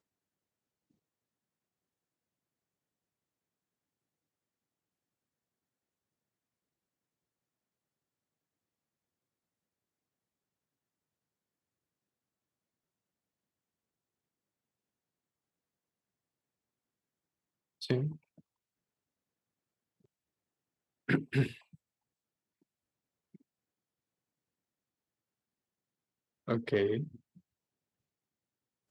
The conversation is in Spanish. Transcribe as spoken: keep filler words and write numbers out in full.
Sí. Okey.